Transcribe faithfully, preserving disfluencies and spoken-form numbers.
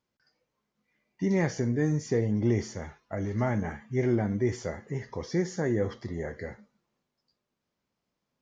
Tiene ascendencia inglesa, alemana, irlandesa, escocesa y austríaca.